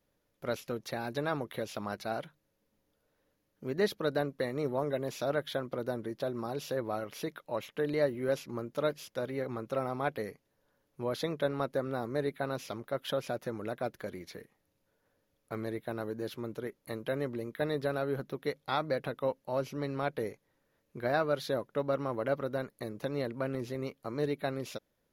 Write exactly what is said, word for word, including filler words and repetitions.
પ્રસ્તુત છે આજના મુખ્ય સમાચાર. વિદેશ પ્રધાન પેની વોંગ અને સંરક્ષણ પ્રધાન રિચર્ડ માર્લ્સે વાર્ષિક ઓસ્ટ્રેલિયા યુએસ મંત્ર સ્તરીય મંત્રણા માટે વોશિંગ્ટનમાં તેમના અમેરિકાના સમકક્ષો સાથે મુલાકાત કરી છે. અમેરિકાના વિદેશ મંત્રી એન્ટની બ્લિન્કને જણાવ્યું હતું કે આ બેઠકો ઓઝમિન માટે ગયા વર્ષે ઓક્ટોબરમાં વડાપ્રધાન એન્થની એલ્બનીઝીની અમેરિકાની